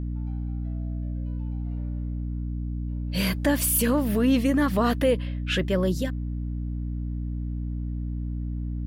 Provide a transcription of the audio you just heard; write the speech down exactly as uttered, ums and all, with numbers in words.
«Это все вы виноваты!» — шипела я.